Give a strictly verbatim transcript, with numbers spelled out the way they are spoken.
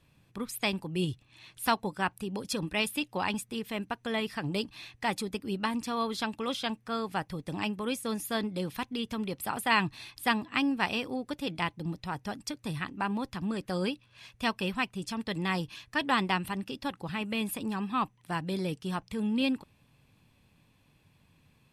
Bruxelles của Bỉ. Sau cuộc gặp, thì Bộ trưởng Brexit của Anh Stephen Barclay khẳng định cả Chủ tịch Ủy ban châu Âu Jean-Claude Juncker và Thủ tướng Anh Boris Johnson đều phát đi thông điệp rõ ràng rằng Anh và e u có thể đạt được một thỏa thuận trước thời hạn ba mươi mốt tháng mười tới. Theo kế hoạch thì trong tuần này, các đoàn đàm phán kỹ thuật của hai bên sẽ nhóm họp và bên lề kỳ họp thường niên của